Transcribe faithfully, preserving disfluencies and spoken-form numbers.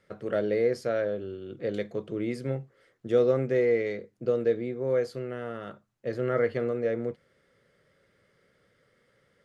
naturaleza, el, el ecoturismo. Yo donde, donde vivo es una, es una región donde hay mucho